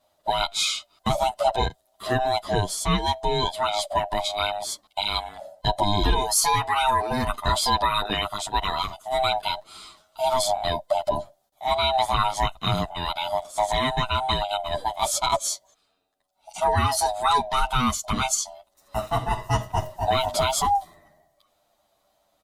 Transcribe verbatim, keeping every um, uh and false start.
which I think people commonly call silent, but it's really just put a bunch of names in people, you know, celebrity or Monica, or celebrity or Monica, or whatever, like the name game. He doesn't know people. The name is there, he's like, I have no idea what this is. I'm like, I know you know what this is. He uses real big ass dice. Mike Tyson?